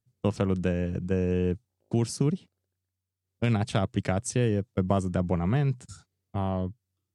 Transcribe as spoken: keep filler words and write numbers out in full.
tot felul de, de cursuri în acea aplicație, e pe bază de abonament.